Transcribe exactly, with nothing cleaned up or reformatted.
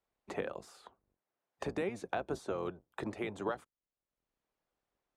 details. Today's episode contains references